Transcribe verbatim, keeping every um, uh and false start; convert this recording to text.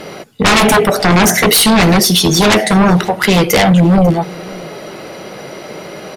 L'arrêté portant l'inscription est notifié directement au propriétaire du monument.